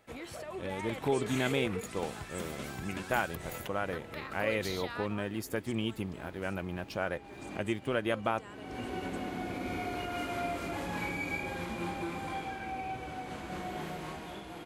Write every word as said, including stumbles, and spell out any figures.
eh, del coordinamento eh, militare, in particolare eh, aereo, con gli Stati Uniti, arrivando a minacciare addirittura di abbattere